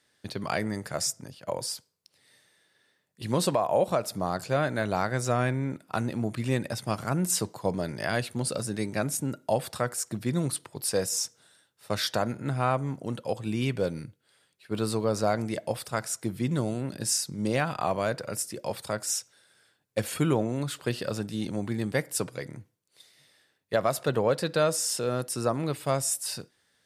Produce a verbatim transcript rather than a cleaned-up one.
mit dem eigenen Kasten nicht aus. Ich muss aber auch als Makler in der Lage sein, an Immobilien erstmal ranzukommen. Ja, ich muss also den ganzen Auftragsgewinnungsprozess verstanden haben und auch leben. Ich würde sogar sagen, die Auftragsgewinnung ist mehr Arbeit als die Auftragserfüllung, sprich also die Immobilien wegzubringen. Ja, was bedeutet das? Äh, zusammengefasst,